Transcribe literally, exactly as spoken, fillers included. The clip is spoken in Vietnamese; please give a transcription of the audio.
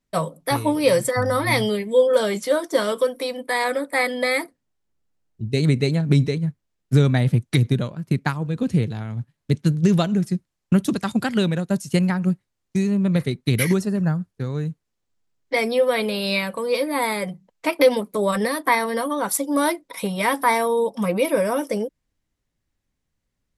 Cậu, tao không thì hiểu sao nó là người buông lời trước. Trời ơi, con tim tao nó tan nát. bình tĩnh bình tĩnh nhá, bình tĩnh nhá. Giờ mày phải kể từ đầu á, thì tao mới có thể là mày tư, tư vấn được chứ. Nói chung là tao không cắt lời mày đâu, tao chỉ chen ngang thôi. Chứ mày, mày phải kể đầu đuôi xem xem nào. Trời ơi. Là như vậy nè, có nghĩa là cách đây một tuần á, tao với nó có gặp xích mích. Thì á, tao, mày biết rồi đó, tính